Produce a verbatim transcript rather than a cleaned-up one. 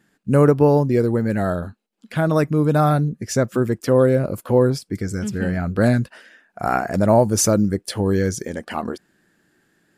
notable. The other women are kind of like moving on, except for Victoria, of course, because that's mm-hmm. very on brand. Uh, and then all of a sudden, Victoria's in a conversation